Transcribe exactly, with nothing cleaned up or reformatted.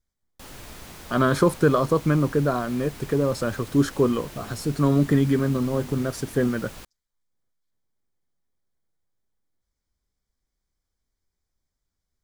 انا شفت لقطات منه كده على النت كده، بس انا شفتوش كله، فحسيت ان هو ممكن يجي منه ان هو يكون نفس الفيلم ده.